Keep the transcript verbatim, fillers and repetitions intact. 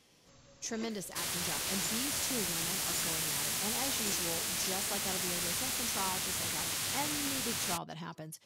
Tremendous acting job. And these two women are going at it. And as usual, just like out of the O J Simpson trial, just like out of any big trial that happens,